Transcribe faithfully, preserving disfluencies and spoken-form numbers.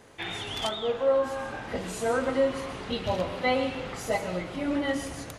are liberals, conservatives, people of faith, secular humanists,